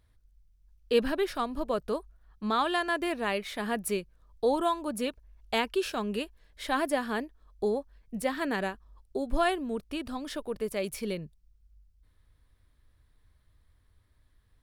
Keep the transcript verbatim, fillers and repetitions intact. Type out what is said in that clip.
এভাবে সম্ভবত মাওলানাদের রায়ের সাহায্যে ঔরঙ্গজেব একই সঙ্গে শাহজাহান ও জাহানারা উভয়ের মূর্তি ধ্বংস করতে চাইছিলেন।